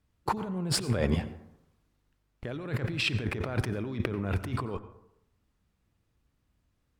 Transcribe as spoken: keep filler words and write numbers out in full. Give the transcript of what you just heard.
curano in Slovenia. E allora capisci perché parti da lui per un articolo